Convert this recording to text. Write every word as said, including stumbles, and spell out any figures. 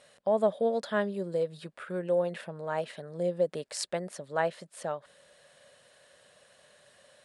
All the whole time you live, you purloin from life and live at the expense of life itself.